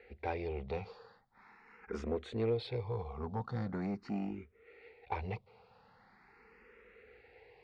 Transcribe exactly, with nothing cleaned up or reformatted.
tajil dech, zmocnilo se ho hluboké dojetí a ne...